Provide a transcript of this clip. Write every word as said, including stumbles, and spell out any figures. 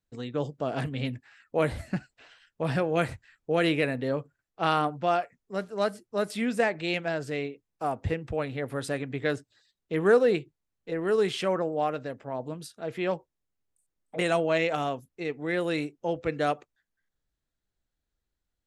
illegal, but I mean, what, what, what, what are you going to do? Um, but let, let's, let's use that game as a uh, pinpoint here for a second, because it really, it really showed a lot of their problems. I feel in a way of it really opened up